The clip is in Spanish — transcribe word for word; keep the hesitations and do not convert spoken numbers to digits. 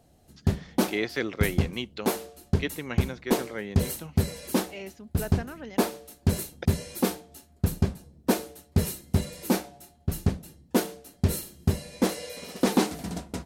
¿Qué es el rellenito? ¿Qué te imaginas que es el rellenito? Es un plátano relleno.